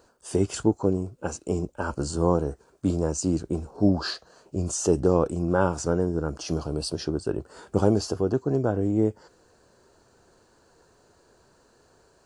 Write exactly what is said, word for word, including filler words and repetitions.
فکر بکنیم از این ابزار بی‌نظیر، این هوش، این صدا، این مغز، من نمیدونم چی میخوایم اسمشو بذاریم، میخوایم استفاده کنیم برای